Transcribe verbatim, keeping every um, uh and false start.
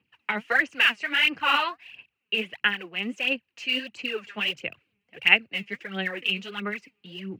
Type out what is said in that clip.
Our first mastermind call is on Wednesday, two two of twenty-two. Okay. And if you're familiar with angel numbers, you